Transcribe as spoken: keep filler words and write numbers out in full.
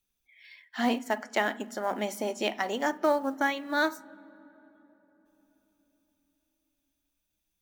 はい、さくちゃん、いつもメッセージありがとうございます。